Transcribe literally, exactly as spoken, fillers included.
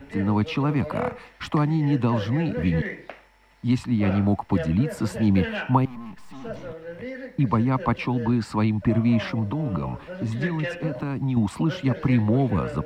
человека, что они не должны винить. Если я не мог поделиться с ними моими сведениями, ибо я почел бы своим первейшим долгом сделать это, не услышь я прямого